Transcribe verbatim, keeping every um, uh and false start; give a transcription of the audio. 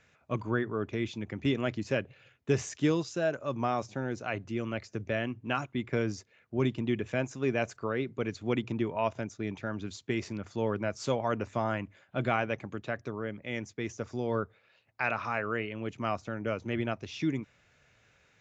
a great rotation to compete. And like you said, the skill set of Miles Turner is ideal next to Ben, not because what he can do defensively, that's great, but it's what he can do offensively in terms of spacing the floor. And that's so hard to find a guy that can protect the rim and space the floor at a high rate, in which Miles Turner does. Maybe not the shooting